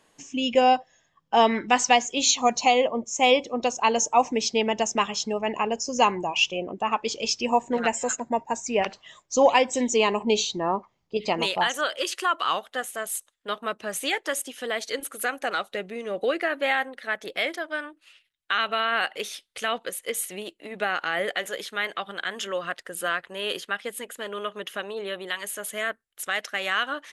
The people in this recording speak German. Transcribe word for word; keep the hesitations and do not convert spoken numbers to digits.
fliege, ähm, was weiß ich, Hotel und Zelt und das alles auf mich nehme, das mache ich nur, wenn alle zusammen da stehen. Und da habe ich echt die Hoffnung, dass das nochmal passiert. So alt sind sie ja noch nicht, ne? Geht ja noch Nee, was. also ich glaube auch, dass das nochmal passiert, dass die vielleicht insgesamt dann auf der Bühne ruhiger werden, gerade die Älteren. Aber ich glaube, es ist wie überall. Also ich meine, auch ein Angelo hat gesagt, nee, ich mache jetzt nichts mehr, nur noch mit Familie. Wie lange ist das her? Zwei, drei Jahre?